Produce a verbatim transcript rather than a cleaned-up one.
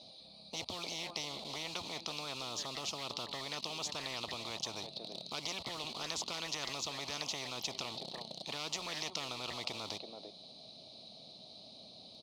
ഇപ്പോൾ ഈ ടീം വീണ്ടും എത്തുന്നു എന്ന സന്തോഷ വാർത്ത ടൊവിനോ തോമസ് തന്നെയാണ് പങ്കുവച്ചത്. അഖിൽ പോളും അനസ് ഖാനും ചേർന്ന് സംവിധാനം ചെയ്യുന്ന ചിത്രം രാജു മല്യത്താണ് നിർമ്മിക്കുന്നത്.